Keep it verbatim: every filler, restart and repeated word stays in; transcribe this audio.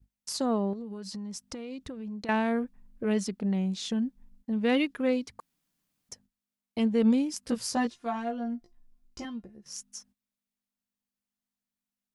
Saul was in a state of entire resignation and very great comfort in the midst of such violent tempests.